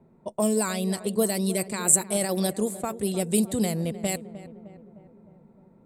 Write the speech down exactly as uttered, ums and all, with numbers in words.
Online e guadagni da casa era una truffa per gli ventunenne per